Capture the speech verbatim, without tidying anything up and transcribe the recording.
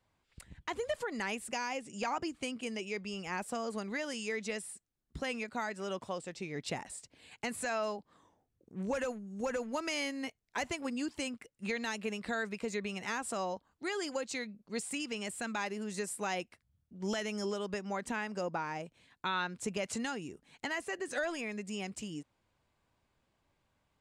I think that for nice guys, y'all be thinking that you're being assholes when really you're just playing your cards a little closer to your chest. And so what a what a woman, I think when you think you're not getting curved because you're being an asshole, really what you're receiving is somebody who's just like letting a little bit more time go by um, to get to know you. And I said this earlier in the D M Ts.